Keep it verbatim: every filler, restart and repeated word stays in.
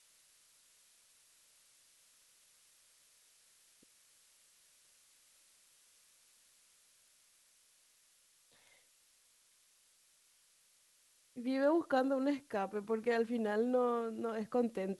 Vive buscando un escape porque al final no, no es contento.